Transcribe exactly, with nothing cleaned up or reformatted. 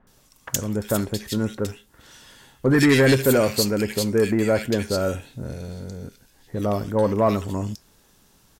Eller om det är fem sex minuter. Och det blir väldigt förlösande liksom. Det blir verkligen så här... Eh, hela Galevallen får någon